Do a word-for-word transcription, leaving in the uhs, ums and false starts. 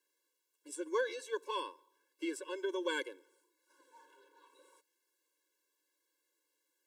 He said, "Where is your pa?" "He is under the wagon."